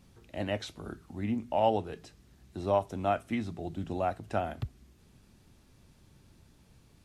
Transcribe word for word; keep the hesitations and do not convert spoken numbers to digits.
an expert, reading all of it is often not feasible due to lack of time.